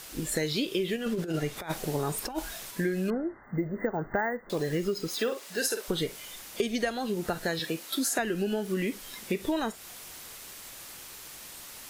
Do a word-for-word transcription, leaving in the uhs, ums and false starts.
il s'agit, et je ne vous donnerai pas pour l'instant le nom des différentes pages sur les réseaux sociaux de ce projet. Évidemment, je vous partagerai tout ça le moment voulu, mais pour l'instant,